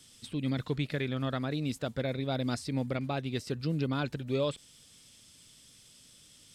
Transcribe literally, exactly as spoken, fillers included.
Studio Marco Piccari, Leonora Marini, sta per arrivare Massimo Brambati che si aggiunge, ma altri due ospiti